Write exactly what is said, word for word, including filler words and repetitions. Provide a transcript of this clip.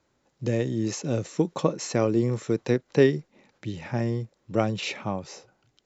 there is a food court selling Fritada behind Branch's house